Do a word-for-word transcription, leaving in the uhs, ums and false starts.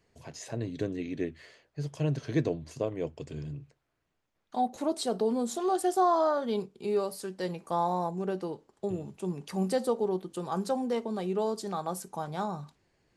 같이 사는 이런 얘기를 해석하는데 그게 너무 부담이었거든. 어, 그렇지. 야, 너는 스물세 살이었을 때니까 아무래도 어, 음. 좀 경제적으로도 좀 안정되거나 이러진 않았을 거 아니야?